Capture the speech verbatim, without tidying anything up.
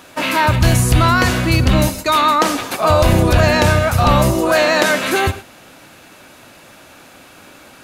Have the smart people gone? Oh, where, oh, where could